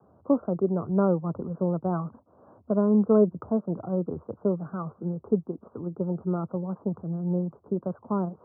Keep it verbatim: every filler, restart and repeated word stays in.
Of course, I did not know what it was all about, but I enjoyed the pleasant odours that filled the house and the tidbits that were given to Martha Washington and me to keep us quiet.